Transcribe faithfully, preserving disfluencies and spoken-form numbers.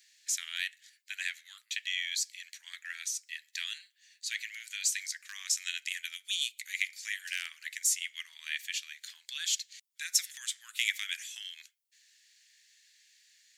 side. Then I have work to do's in progress and done, so I can move those things across, and then at the end of the week I can clear it out and I can see what all I officially accomplished. That's of course working if I'm at home.